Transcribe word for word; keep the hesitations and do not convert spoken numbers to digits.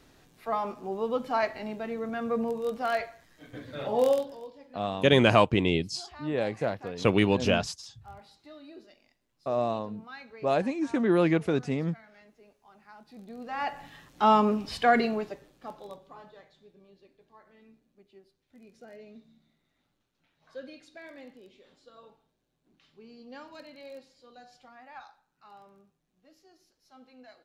from movable type. Anybody remember movable type? old, old technology. Um, Getting the help he needs. Yeah, exactly. So we will and, jest. Are still using it. So um, but I think he's going to be really good for the team. Experimenting on how to do that, um, starting with a couple of projects with the music department, which is pretty exciting. So the experimentation. So we know what it is, so let's try it out. Um, this is something that